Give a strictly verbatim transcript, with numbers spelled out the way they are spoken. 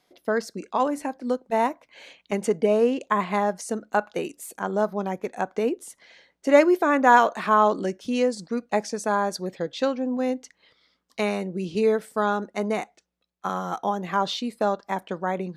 First, we always have to look back, and today I have some updates. I love when I get updates. Today we find out how Lakia's group exercise with her children went, and we hear from Annette uh, on how she felt after writing